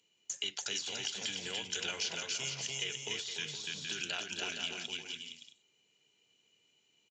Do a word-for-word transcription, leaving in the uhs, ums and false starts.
est présente d'union de l'Argentine et au sud de la Bolivie.